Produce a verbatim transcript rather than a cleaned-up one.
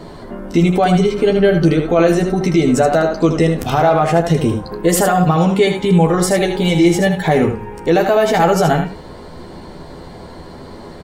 তিনি পঁয়ত্রিশ কিলোমিটার দূরে কলেজে প্রতিদিন যাতায়াত করতেন ভাড়া বাসা থেকেই। এছাড়াও মামুনকে একটি মোটরসাইকেল কিনে দিয়েছিলেন খায়রুল। এলাকাবাসী আরও জানান,